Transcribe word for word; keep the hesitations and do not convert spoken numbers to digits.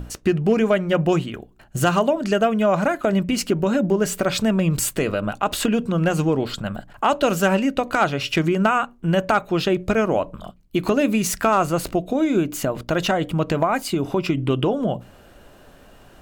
з підбурювання богів. Загалом для давнього грека олімпійські боги були страшними і мстивими, абсолютно незворушними. Автор взагалі-то каже, що війна не так уже й природно. І коли війська заспокоюються, втрачають мотивацію, хочуть додому,